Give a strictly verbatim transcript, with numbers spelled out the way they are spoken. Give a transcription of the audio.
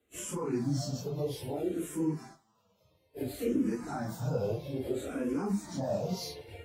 Sorry, this is the most wonderful thing that I've heard, because I love jazz.